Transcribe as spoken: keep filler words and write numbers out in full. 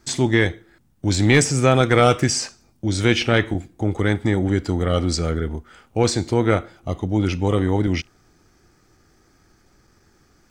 usluge uz mjesec dana gratis, uz već najkonkurentnije uvjete u gradu Zagrebu. Osim toga, ako budeš boravio ovdje u